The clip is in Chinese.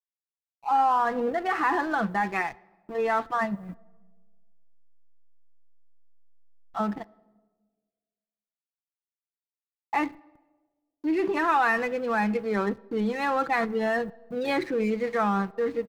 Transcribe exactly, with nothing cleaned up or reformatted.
哦，你们那边还很冷，大概，所以要放一点。OK，哎，其实挺好玩的，跟你玩这个游戏，因为我感觉你也属于这种就是